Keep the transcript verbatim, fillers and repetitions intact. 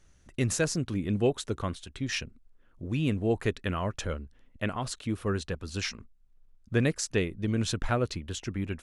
incessantly invokes the Constitution, we invoke it in our turn and ask you for his deposition. The next day, the municipality distributed